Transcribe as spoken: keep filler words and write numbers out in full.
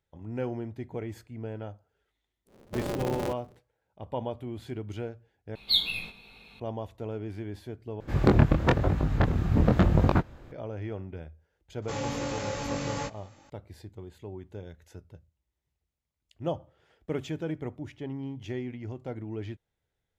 Neumím ty korejský jména vyslovovat a pamatuju si dobře, jak Lama v televizi vysvětloval. Ale Hyundai. Přeberte si to, jak chcete, a taky si to vyslovujte, jak chcete. No, proč je tady propuštění Jay Leeho tak důležité?